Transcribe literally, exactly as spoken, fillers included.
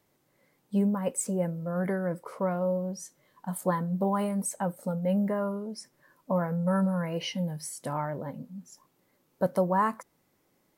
You might see a murder of crows, a flamboyance of flamingos, or a murmuration of starlings. But the wax